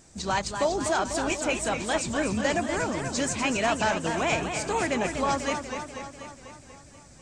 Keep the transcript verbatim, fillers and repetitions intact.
Latch folds up so it takes up less room than a broom. Just hang it up out of the way. Store it in a closet.